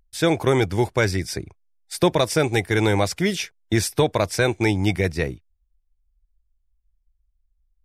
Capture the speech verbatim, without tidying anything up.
Всем, кроме двух позиций. Стопроцентный коренной москвич и стопроцентный негодяй.